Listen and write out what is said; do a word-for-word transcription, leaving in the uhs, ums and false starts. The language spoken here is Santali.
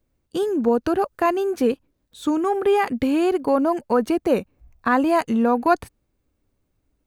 ᱤᱧ ᱵᱚᱛᱚᱨᱚᱜ ᱠᱟᱹᱱᱟᱹᱧ ᱡᱮ ᱥᱩᱱᱩᱢ ᱨᱮᱭᱟᱜ ᱰᱷᱮᱨ ᱜᱚᱱᱚᱝ ᱚᱡᱮᱛᱮ ᱟᱞᱮᱭᱟᱜ ᱞᱚᱜᱚᱫ